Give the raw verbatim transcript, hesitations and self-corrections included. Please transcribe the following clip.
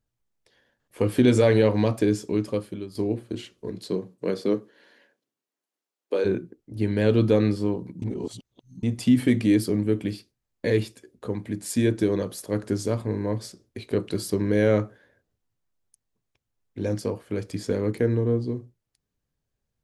Voll viele sagen ja auch, Mathe ist ultra philosophisch und so, weißt du? Weil je mehr du dann so in die Tiefe gehst und wirklich echt komplizierte und abstrakte Sachen machst, ich glaube, desto mehr lernst du auch vielleicht dich selber kennen oder so.